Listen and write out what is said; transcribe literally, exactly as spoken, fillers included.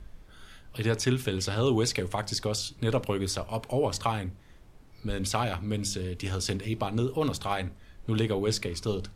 Og i det her tilfælde, så havde Huesca jo faktisk også netop rykket sig op over stregen med en sejr, mens de havde sendt Eibar ned under stregen. Nu ligger Huesca i stedet